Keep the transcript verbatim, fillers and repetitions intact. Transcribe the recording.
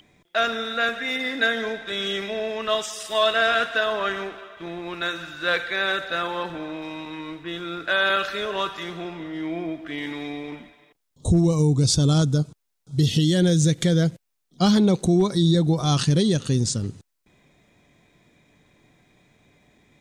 الذين يقيمون الصلاة ويؤتون الزكاة وهم بالآخرة هم يوقنون كوا أوغا صلاة بحيانا زكاة أهنا كوا إيجو آخر يقينسا